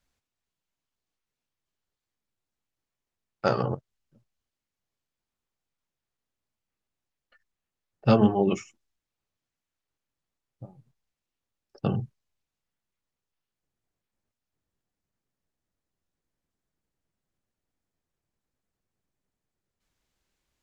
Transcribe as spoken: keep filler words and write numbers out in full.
Tamam. Tamam olur. Tamam.